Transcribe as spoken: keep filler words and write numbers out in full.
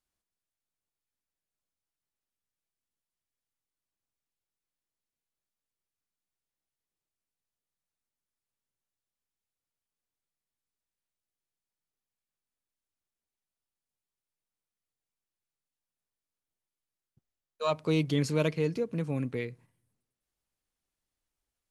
तो आप कोई गेम्स वगैरह खेलते हो अपने फ़ोन पे?